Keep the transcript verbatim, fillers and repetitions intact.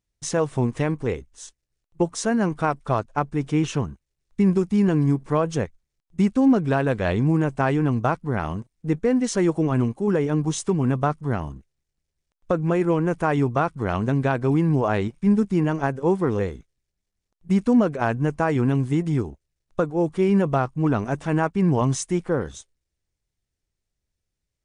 Cellphone templates. Buksan ang CapCut application. Pindutin ang New Project. Dito maglalagay muna tayo ng background, depende sa'yo kung anong kulay ang gusto mo na background. Pag mayroon na tayo background, ang gagawin mo ay pindutin ang Add Overlay. Dito mag-add na tayo ng video. Pag okay na back mo lang at hanapin mo ang stickers.